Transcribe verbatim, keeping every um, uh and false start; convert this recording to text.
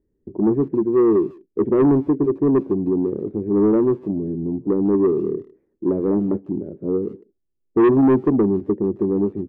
Como ese clip de, realmente creo que le conviene, o sea, si lo viéramos como en un plano de, de la gran máquina, ¿sabes? Pero es muy conveniente que no tengamos